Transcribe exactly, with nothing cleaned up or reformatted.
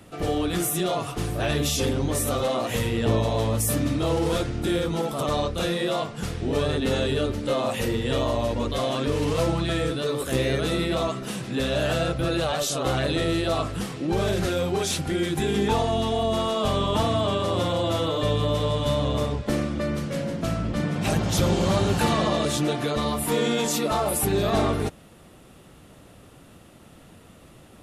بوليزيا عيش المسرحية سموها الديمقراطية ولاية الضحية بطلوا وليد الخيرية لعب العشرة عليا وانا واش بيديا حتى ورا الكاج نقرا في شي اسيا